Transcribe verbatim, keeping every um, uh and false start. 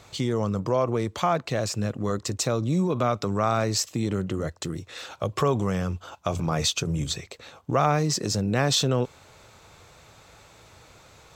here on the Broadway Podcast Network to tell you about the Rise Theater Directory, a program of Maestra Music. Rise is a national